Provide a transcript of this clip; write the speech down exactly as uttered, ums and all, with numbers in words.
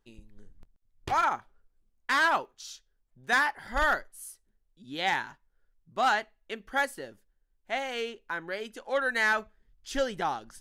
Ah! Ouch! That hurts! Yeah, but impressive. Hey, I'm ready to order now. Chili dogs.